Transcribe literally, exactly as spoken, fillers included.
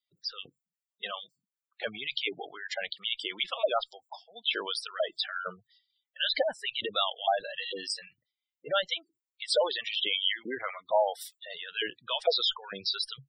to, you know, communicate what we were trying to communicate. We felt like gospel culture was the right term. And I was kind of thinking about why that is. And, you know, I think it's always interesting. You, we were talking about golf. And, you know, there, golf has a scoring system.